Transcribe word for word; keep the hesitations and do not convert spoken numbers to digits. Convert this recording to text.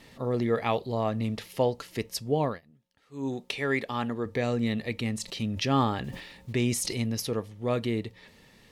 earlier outlaw named Fulk Fitzwarren, who carried on a rebellion against King John based in the sort of rugged